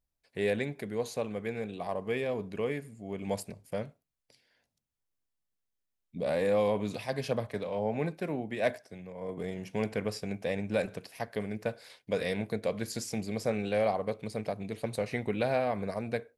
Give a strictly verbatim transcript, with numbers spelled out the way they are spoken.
هي لينك بيوصل ما بين العربية والدرايف والمصنع، فاهم؟ بقى هو بز- حاجة شبه كده. اه هو مونيتور وبيأكت انه هو يعني مش مونيتور بس ان انت يعني لا انت بتتحكم ان انت بقى يعني ممكن تابديت سيستمز مثلا اللي هي العربيات مثلا بتاعت موديل خمسة وعشرين كلها من عندك